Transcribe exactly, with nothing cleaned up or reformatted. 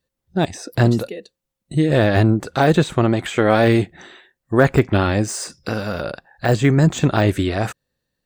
Nice. And which is good. Yeah, and I just want to make sure I recognize, uh, as you mention I V F,